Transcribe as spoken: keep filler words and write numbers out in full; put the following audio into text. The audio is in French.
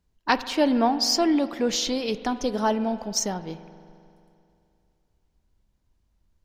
Actuellement, seul le clocher est intégralement conservé.